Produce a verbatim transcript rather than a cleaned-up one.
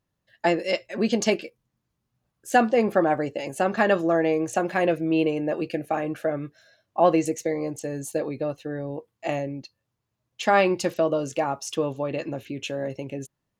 I, it, we can take something from everything, some kind of learning, some kind of meaning that we can find from all these experiences that we go through, and trying to fill those gaps to avoid it in the future, I think is